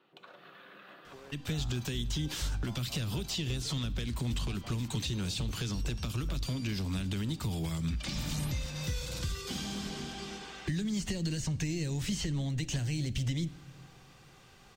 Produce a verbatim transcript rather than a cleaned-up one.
Les pêches de Tahiti, le parquet a retiré son appel contre le plan de continuation présenté par le patron du journal Dominique Auroy. Le ministère de la Santé a officiellement déclaré l'épidémie